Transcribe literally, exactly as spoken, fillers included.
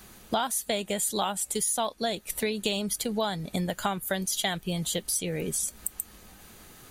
Las Vegas lost to Salt Lake three games to one in the Conference Championship Series.